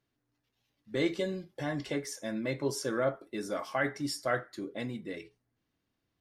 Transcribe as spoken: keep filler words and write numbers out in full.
Bacon, pancakes and maple syrup is a hearty start to any day.